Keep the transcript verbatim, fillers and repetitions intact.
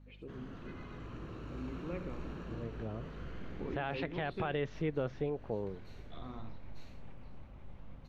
Estou vendo aqui. É muito legal. Legal. Pô, você acha que você... é parecido assim com... Ah.